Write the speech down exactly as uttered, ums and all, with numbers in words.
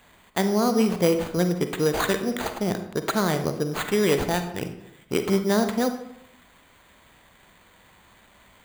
and while these dates limited to a certain extent the time of the mysterious happening, it did not help